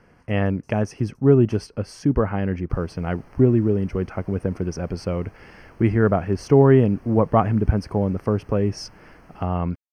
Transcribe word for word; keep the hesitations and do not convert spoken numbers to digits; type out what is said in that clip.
And guys, he's really just a super high energy person. I really, really enjoyed talking with him for this episode. We hear about his story and what brought him to Pensacola in the first place. Um,